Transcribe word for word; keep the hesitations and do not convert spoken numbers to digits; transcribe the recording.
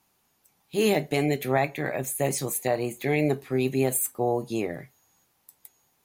He had been the director of social studies during the previous school year.